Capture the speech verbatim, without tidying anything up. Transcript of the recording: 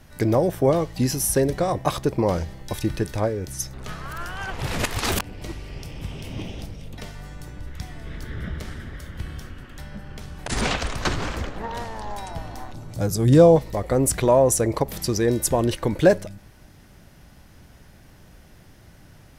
Genau vorher diese Szene gab. Achtet mal auf die Details. Also hier war ganz klar sein Kopf zu sehen, zwar nicht komplett,